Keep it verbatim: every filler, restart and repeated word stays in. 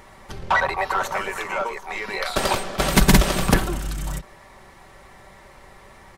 Perímetro establecido a diez mil pies.